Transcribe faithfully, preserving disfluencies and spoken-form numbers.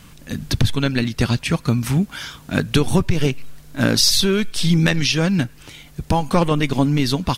parce qu'on aime la littérature comme vous, de repérer euh, ceux qui, même jeunes, pas encore dans des grandes maisons par